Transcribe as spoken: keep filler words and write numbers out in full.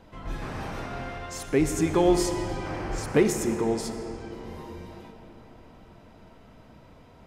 Space Seagulls, Space Seagulls.